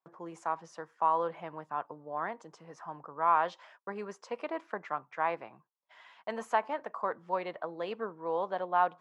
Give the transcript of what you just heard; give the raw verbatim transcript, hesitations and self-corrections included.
A police officer followed him without a warrant into his home garage, where he was ticketed for drunk driving. In the second, the court voided a labor rule that allowed